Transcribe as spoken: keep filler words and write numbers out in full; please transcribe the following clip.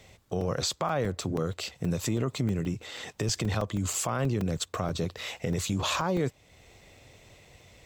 or aspire to work in the theater community, this can help you find your next project. And if you hire